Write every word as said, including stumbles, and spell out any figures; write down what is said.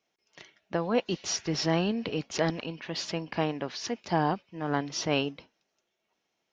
"The way it's designed, it's an interesting kind of setup," Nolan said.